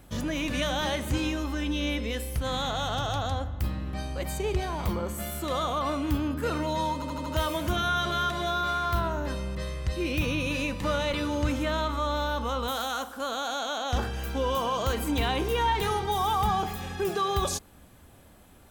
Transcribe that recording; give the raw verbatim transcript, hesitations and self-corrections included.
Вязью в небесах потеряла сон, кругом голова, и парю я в облаках. Поздняя любовь душ